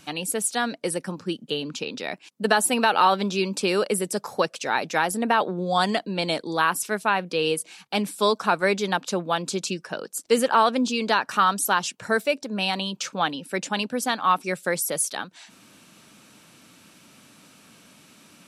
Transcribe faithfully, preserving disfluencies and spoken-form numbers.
Any system is a complete game changer. The best thing about Olive and June too is it's a quick dry. Dries in about one minute, lasts for five days, and full coverage in up to one to two coats. Visit oliveandjune.com slash perfectmanny20 for twenty percent off your first system.